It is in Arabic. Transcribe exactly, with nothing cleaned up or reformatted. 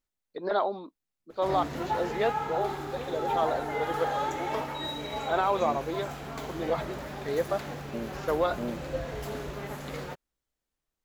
ان انا اقوم مطلع فلوس ازيد واقوم داخل يا باشا على الدليفري او الاوبر. انا عاوز عربيه تاخدني لوحدي مكيفه، مم. السواق مم.